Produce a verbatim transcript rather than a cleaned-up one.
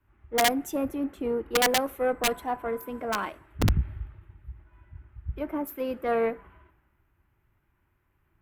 Then change into yellow for both for single line. You can see the